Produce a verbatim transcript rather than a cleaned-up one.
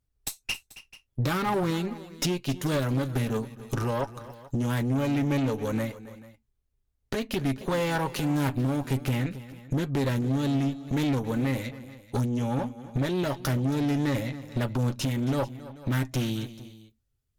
Dano weng tye ki twero me bedo rok nyo anywali me lobone. Pe kibi kwero ki ngat mo keken me bedo anywali me lobone onyo me lok anywaline labongo tyen lok matir.